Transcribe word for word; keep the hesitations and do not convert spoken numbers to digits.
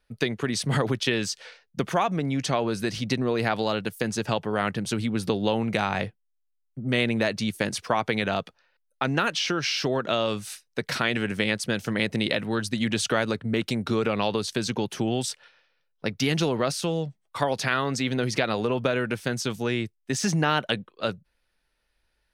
thing pretty smart, which is the problem in Utah was that he didn't really have a lot of defensive help around him. So he was the lone guy manning that defense, propping it up. I'm not sure, short of the kind of advancement from Anthony Edwards that you described, like making good on all those physical tools, like D'Angelo Russell, Karl Towns, even though he's gotten a little better defensively, this is not a, a